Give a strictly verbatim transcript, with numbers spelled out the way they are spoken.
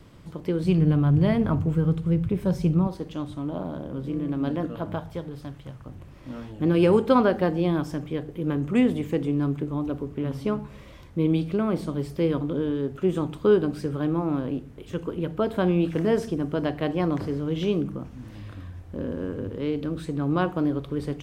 Portée aux îles de la Madeleine, on pouvait retrouver plus facilement cette chanson-là aux îles de la Madeleine à partir de Saint-Pierre. Quoi. Oui. Maintenant, il y a autant d'Acadiens à Saint-Pierre, et même plus, du fait d'une nombre plus grande de la population, mais les Miquelons, ils sont restés en, euh, plus entre eux, donc c'est vraiment... Euh, il n'y a pas de famille miquelonnaise qui n'a pas d'Acadiens dans ses origines, quoi. Euh, et donc c'est normal qu'on ait retrouvé cette